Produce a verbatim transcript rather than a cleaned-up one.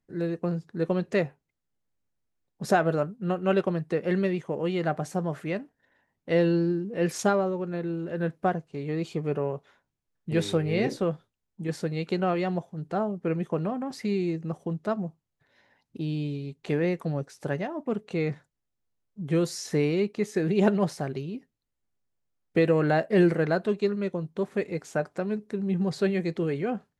le, con- le comenté, o sea, perdón, no, no le comenté, él me dijo, oye, ¿la pasamos bien el, el sábado con el, en el parque? Yo dije, pero yo soñé Sí. eso, yo soñé que nos habíamos juntado, pero me dijo, no, no, sí, nos juntamos. Y quedé como extrañado porque yo sé que ese día no salí, pero la, el relato que él me contó fue exactamente el mismo sueño que tuve yo.